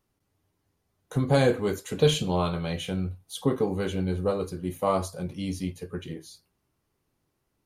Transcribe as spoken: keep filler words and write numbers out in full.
Compared with traditional animation, Squiggle Vision is relatively fast and easy to produce.